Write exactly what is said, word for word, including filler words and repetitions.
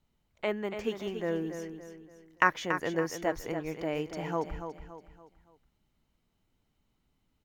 And then taking those actions and those steps in your day to help